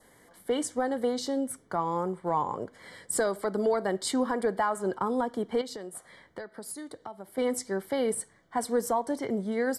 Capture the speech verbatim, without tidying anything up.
Face renovations gone wrong. So for the more than two hundred thousand unlucky patients, their pursuit of a fancier face has resulted in years